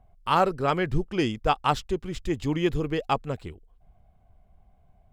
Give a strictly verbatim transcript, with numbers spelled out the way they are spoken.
আর গ্রামে ঢুকলেই তা আষ্টেপৃষ্ঠে জড়িয়ে ধরবে আপনাকেও